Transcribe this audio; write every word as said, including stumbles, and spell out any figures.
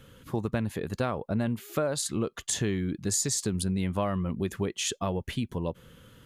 for the benefit of the doubt, and then first look to the systems and the environment with which our people are.